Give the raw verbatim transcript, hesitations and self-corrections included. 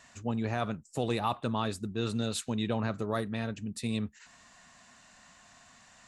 when you haven't fully optimized the business, when you don't have the right management team.